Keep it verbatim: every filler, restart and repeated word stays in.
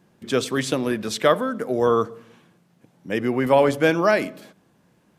just recently discovered, or maybe we've always been right.